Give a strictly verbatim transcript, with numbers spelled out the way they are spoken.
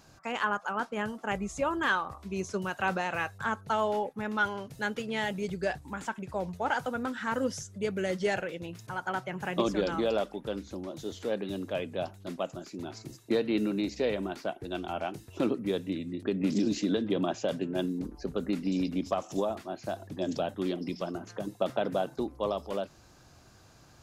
pakai alat-alat yang tradisional di Sumatera Barat, atau memang nantinya dia juga masak di kompor, atau memang harus dia belajar ini alat-alat yang tradisional? Oh, dia, dia lakukan semua sesuai dengan kaidah tempat masing-masing. Dia di Indonesia ya masak dengan arang, kalau dia di, di, di New Zealand dia masak dengan seperti di, di Papua, masak dengan batu yang dipanaskan, bakar batu, pola-pola